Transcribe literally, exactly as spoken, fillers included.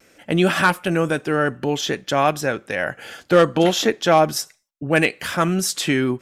And you have to know that there are bullshit jobs out there. There are bullshit jobs when it comes to